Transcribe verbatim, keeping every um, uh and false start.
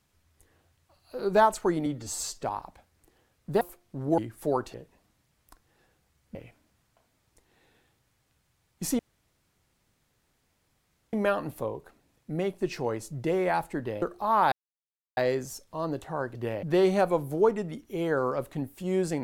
That's where you need to stop. That's worry for it. Okay. You see, mountain folk make the choice day after day. Their eyes on the target day. They have avoided the error of confusing